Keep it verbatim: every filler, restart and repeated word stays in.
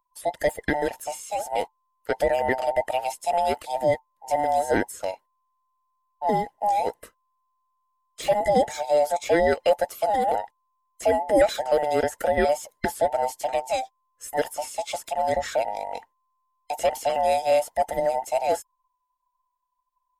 Сутка о нарциссизме, которая могла бы привести меня к его демонизации? Нет. Чем глубже я изучаю этот феномен, тем больше для меня раскрылись особенности людей с нарциссическими нарушениями, и тем сильнее я испытываю интерес